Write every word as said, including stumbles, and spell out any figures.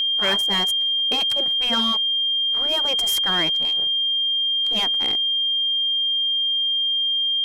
process, it can feel really discouraging, can't it?